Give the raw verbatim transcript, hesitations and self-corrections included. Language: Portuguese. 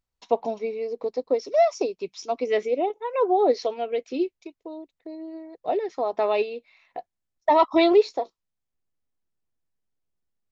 para o convívio do que outra coisa. Mas é assim, tipo, se não quiseres ir, não é na boa, eu só me lembro a ti, tipo, que, olha, sei lá, estava aí, estava a correr a lista.